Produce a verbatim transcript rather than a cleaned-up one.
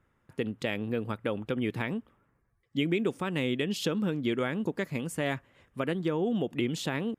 tình trạng ngừng hoạt động trong nhiều tháng. Diễn biến đột phá này đến sớm hơn dự đoán của các hãng xe và đánh dấu một điểm sáng